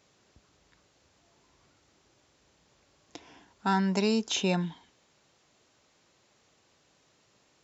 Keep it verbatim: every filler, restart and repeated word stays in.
андрей чем